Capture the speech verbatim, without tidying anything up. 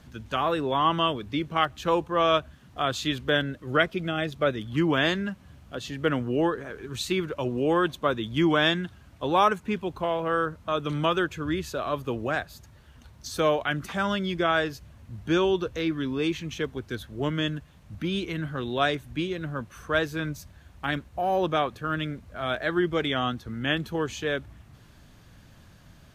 the Dalai Lama, with Deepak Chopra. Uh, she's been recognized by the U N. Uh, she's been award received awards by the U N. A lot of people call her uh, the Mother Teresa of the West. So I'm telling you guys, build a relationship with this woman. Be in her life. Be in her presence. I'm all about turning uh, everybody on to mentorship.